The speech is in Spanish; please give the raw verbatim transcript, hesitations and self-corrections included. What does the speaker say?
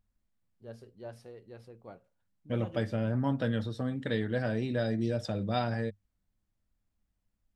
Ya sé, ya sé, ya sé cuál. Pero los Bueno, paisajes montañosos son increíbles ahí, la vida salvaje.